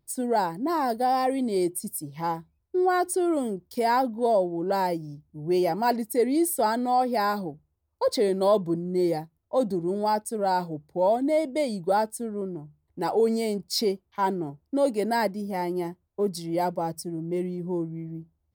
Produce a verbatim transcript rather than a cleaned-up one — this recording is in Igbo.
atụrụ a na-agagharị n'etiti ha. Nwa atụrụ nke agụ owulu a yi uwe ya malitere iso anụ ọhịa ahụ. O chere na ọ bụ nne ya. O duru nwa atụrụ ahụ pụọ n'ebe igwe atụrụ nọ na onye nche ha nọ. N'oge na-adịghị anya, o jiri ya bụ atụrụ mere ihe oriri.